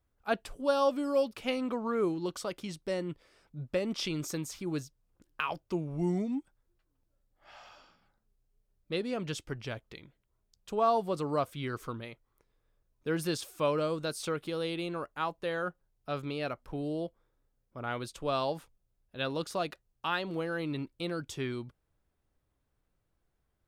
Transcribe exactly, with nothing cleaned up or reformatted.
A twelve-year-old kangaroo looks like he's been benching since he was out the womb. Maybe I'm just projecting. twelve was a rough year for me. There's this photo that's circulating or out there of me at a pool when I was twelve, and it looks like I'm wearing an inner tube